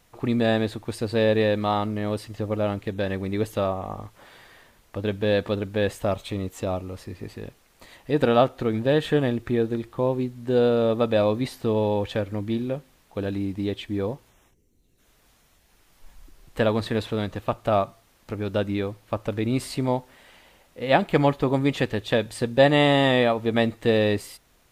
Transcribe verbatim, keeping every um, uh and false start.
alcuni meme su questa serie, ma ne ho sentito parlare anche bene, quindi questa potrebbe, potrebbe starci a iniziarlo, sì, sì, sì. E tra l'altro invece nel periodo del Covid, eh, vabbè, ho visto Chernobyl, quella lì di H B O, te la consiglio assolutamente, è fatta proprio da Dio, fatta benissimo e anche molto convincente, cioè sebbene ovviamente